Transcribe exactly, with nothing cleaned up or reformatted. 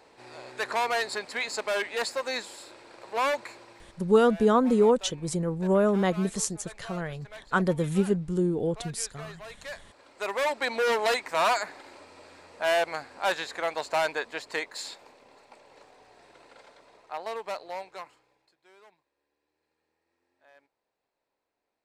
the comments and tweets about yesterday's vlog. The world beyond the orchard was in a royal magnificence of colouring under the vivid blue autumn sky. There will be more like that. Um, as you can understand, it just takes a little bit longer.